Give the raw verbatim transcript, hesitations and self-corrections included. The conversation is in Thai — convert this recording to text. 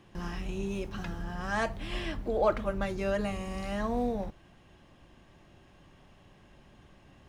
อะไรพัดกูอดทนมาเยอะแล้ว